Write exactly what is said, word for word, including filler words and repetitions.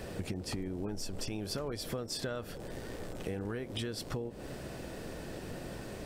Looking to win some teams. Always fun stuff. And Rick just pulled